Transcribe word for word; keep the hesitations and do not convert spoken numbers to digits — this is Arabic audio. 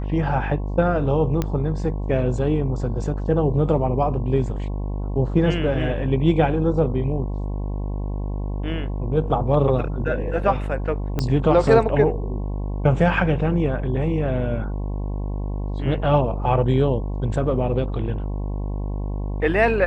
فيها حته اللي هو بندخل نمسك زي مسدسات كده وبنضرب على بعض بليزر، وفي ناس بقى اللي بيجي عليه ليزر بيموت امم وبيطلع بره. ده ده تحفه. طب دي لو تحفه. كده ممكن أهو كان فيها حاجه تانية اللي هي اسمها امم اه عربيات، بنسابق بعربيات كلنا. اللي هي